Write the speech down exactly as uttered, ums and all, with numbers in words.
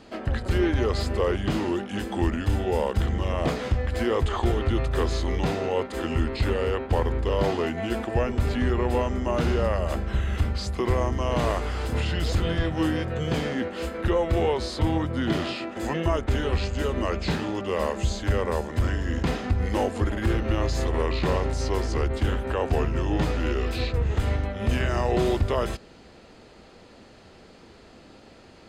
Где я стою и курю у окна, где отходит ко сну, отключая порталы, неквантированная страна. В счастливые дни кого судишь? В надежде на чудо все равны, но время сражаться за тех, кого любишь, не утать.